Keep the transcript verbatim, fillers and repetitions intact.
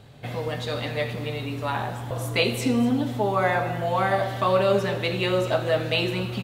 influential in their communities' lives. Stay tuned for more photos and videos of the amazing people